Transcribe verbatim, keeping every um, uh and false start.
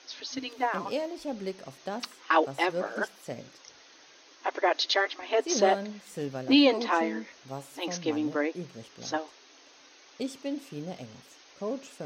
for sitting down. Ein ehrlicher Blick auf das, was wirklich zählt. I forgot to charge my headset the entire Thanksgiving break. So. Ich bin Fine Engels, Coach für